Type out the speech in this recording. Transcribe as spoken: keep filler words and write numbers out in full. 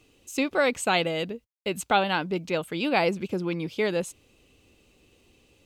super excited. It's probably not a big deal for you guys because when you hear this,